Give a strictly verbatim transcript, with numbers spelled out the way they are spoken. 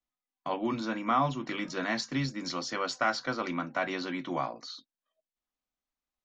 Alguns animals utilitzen estris dins les seves tasques alimentàries habituals.